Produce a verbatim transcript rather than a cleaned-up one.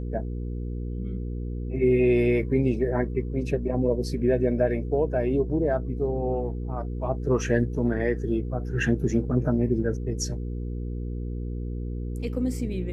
E quindi anche qui abbiamo la possibilità di andare in quota, e io pure abito a quattrocento metri, quattrocentocinquanta metri di altezza. E come si vive